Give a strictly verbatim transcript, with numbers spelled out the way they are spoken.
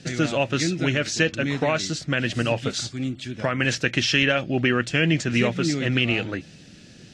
Minister's office, we have set a crisis management office. Prime Minister Kishida will be returning to the office immediately.